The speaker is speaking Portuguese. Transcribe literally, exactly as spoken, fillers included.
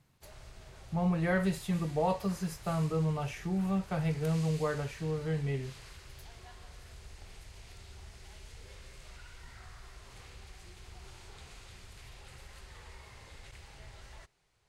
Uma mulher vestindo botas está andando na chuva, carregando um guarda-chuva vermelho.